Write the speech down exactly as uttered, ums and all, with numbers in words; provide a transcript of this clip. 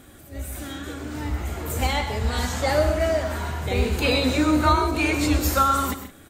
Tapping my shoulder, thinking you gon' get you some.